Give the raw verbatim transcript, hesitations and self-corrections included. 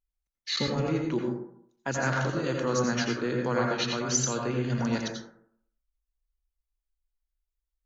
شماره دو، از افراد ابراز نشده با روش‌های ساده‌ای حمایت کن.